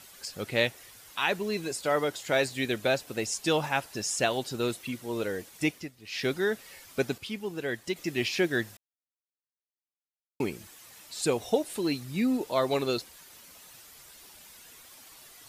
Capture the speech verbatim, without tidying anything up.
okay? I believe that Starbucks tries to do their best, but they still have to sell to those people that are addicted to sugar. But the people that are addicted to sugar, so hopefully you are one of those